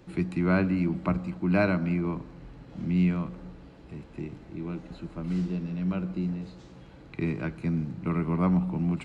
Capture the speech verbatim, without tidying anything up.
Festival y un particular amigo mío, este, igual que su familia, Nene Martínez, que, a quien lo recordamos con mucho